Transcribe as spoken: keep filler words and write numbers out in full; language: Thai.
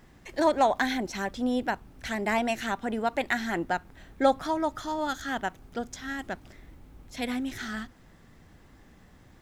เราเราอาหารเช้าที่นี่แบบทานได้ไหมคะพอดีว่าเป็นอาหารแบบโลคอลโลคอลอะค่ะแบบรสชาติแบบใช้ได้ไหมคะ